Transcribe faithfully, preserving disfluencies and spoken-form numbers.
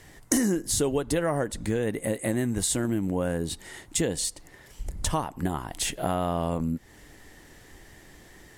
So what did our hearts good, and, and then the sermon was just top notch. Um,